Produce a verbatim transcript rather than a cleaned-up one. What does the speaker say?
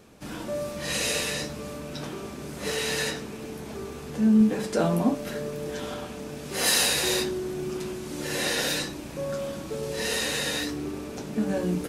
Then left arm up. And then